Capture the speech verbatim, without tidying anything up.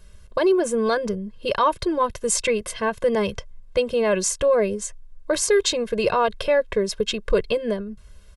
When he was in London, he often walked the streets half the night, thinking out his stories, or searching for the odd characters which he put in them.